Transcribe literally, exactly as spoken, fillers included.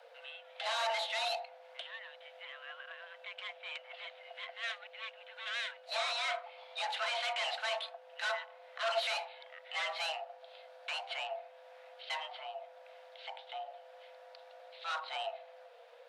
No, on the street. No, no, just, uh, what that guy said. No, would you like me to go out? Yeah, yeah. Yeah, twenty seconds, quick. Go. Out on the street. nineteen, eighteen, seventeen, sixteen, fourteen.